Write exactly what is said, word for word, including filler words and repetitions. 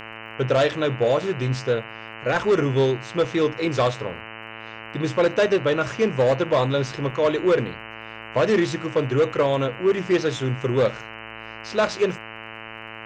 bedreig nou basiese dienste reg oor Roewel, Smithfield en Zastron. Die munisipaliteit het byna geen waterbehandelingschemikalie oor nie, wat die risiko van droogkrane oor die veeseisoen verhoog. Slegs een